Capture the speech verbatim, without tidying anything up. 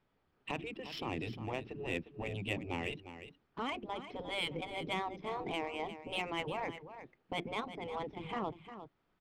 Have you decided where to live when you get married? I'd like to live in the downtown area near my work, but Nelson wants a house